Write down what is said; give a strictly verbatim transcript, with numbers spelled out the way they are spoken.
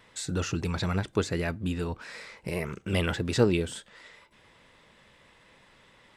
dos últimas semanas pues haya habido eh, menos episodios.